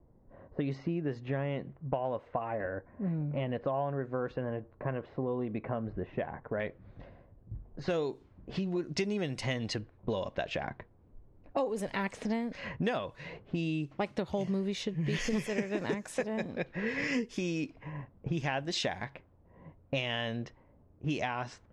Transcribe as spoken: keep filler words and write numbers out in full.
So you see this giant ball of fire, mm. and it's all in reverse, and then it kind of slowly becomes the shack, right? So he w- didn't even intend to blow up that shack. Oh, it was an accident? No, he... Like the whole movie should be considered an accident? He he had the shack, and he asked